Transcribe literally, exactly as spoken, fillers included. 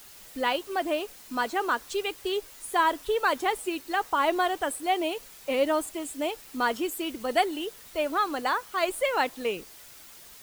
फ्लाईटमध्ये माझ्या मागची व्यक्ती सारखी माझ्या सीटला पाय मारत असल्याने एअर होस्टेसने माझी सीट बदलली तेव्हा मला हायसे वाटले.